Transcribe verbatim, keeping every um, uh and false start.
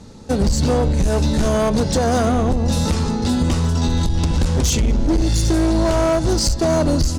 And the smoke helped calm her down, and she reached through all the stardust